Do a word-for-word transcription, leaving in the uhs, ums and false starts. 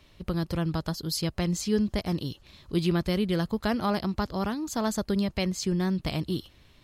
pengaturan batas usia pensiun T N I. Uji materi dilakukan oleh empat orang, salah satunya pensiunan T N I.